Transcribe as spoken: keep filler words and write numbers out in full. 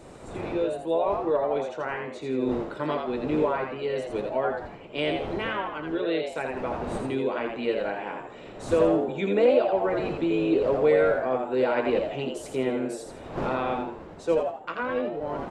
Studios blog, we're always trying to come up with new ideas with art, and now I'm really excited about this new idea that I have. So you may already be aware of the idea of paint skins. Um, so I want